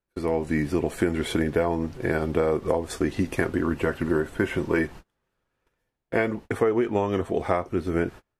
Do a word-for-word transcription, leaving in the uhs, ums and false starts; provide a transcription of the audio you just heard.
because all these little fins are sitting down, and uh, obviously heat can't be rejected very efficiently. And if I wait long enough, what will happen is event